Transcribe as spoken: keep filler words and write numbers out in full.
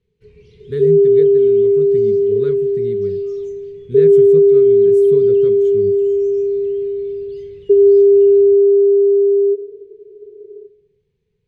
ده الهنت بجد اللي المفروض تجيبه، والله المفروض تجيبه يعني. لعب في الفترة السوداء بتاع برشلونة.